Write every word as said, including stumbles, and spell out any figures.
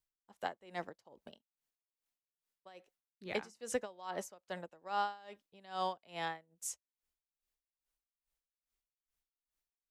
of that they never told me. Like, yeah. It just feels like a lot is swept under the rug, you know, and